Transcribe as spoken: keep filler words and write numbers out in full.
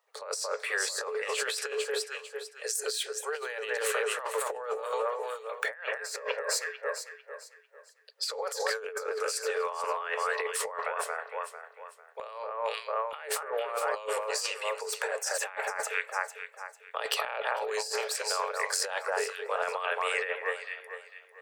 Plus, it appears to be interested. Is this really any different from before, though? Apparently so. So what's good about this new online dating format? Well, I for one love when you see people's pets attacking. My cat always seems to know exactly when I'm on a meeting.